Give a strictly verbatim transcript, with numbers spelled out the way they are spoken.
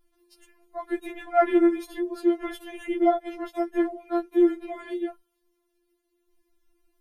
Aunque tiene un área de distribución restringida, es bastante abundante dentro de ella.